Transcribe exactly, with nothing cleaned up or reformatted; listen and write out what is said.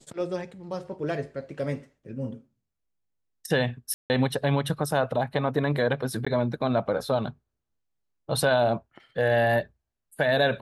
son los dos equipos más populares prácticamente del mundo. Sí, sí, hay mucha- hay muchas cosas atrás que no tienen que ver específicamente con la persona. O sea, eh, Federer